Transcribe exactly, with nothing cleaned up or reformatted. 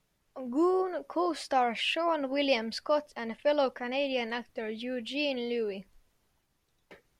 Goon co-stars Seann William Scott and fellow Canadian actor Eugene Levy.